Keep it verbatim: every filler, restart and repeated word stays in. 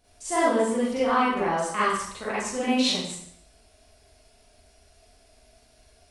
Stella's lifted eyebrows asked for explanations.